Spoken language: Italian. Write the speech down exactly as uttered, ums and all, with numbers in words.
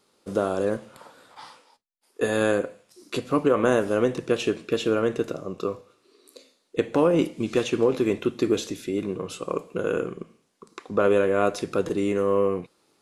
guardare, eh, che proprio a me veramente piace, piace veramente tanto. E poi mi piace molto che in tutti questi film, non so, eh, Bravi ragazzi, Padrino,